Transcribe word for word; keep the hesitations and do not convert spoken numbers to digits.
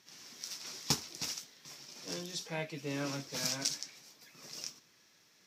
And just pack it down like that.